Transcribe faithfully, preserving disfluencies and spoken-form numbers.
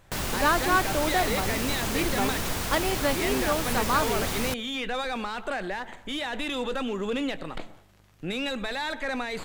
രാജാ ടോഡർമൻ, ബിർബൽ અને રહીમનો સમાવેશ. ഇനി ഈ ഇടവക മാത്രമല്ല, ഈ അതിരൂപത മുഴുവനും ഞെട്ടണം. നിങ്ങൾ ബലാത്കരമായി